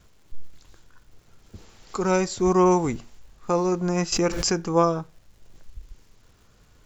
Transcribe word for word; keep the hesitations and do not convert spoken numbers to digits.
край суровый холодное сердце два